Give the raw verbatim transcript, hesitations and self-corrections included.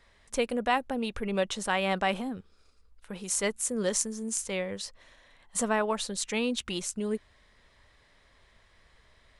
taken aback by me pretty much as I am by him, for he sits and listens and stares, as if I were some strange beast newly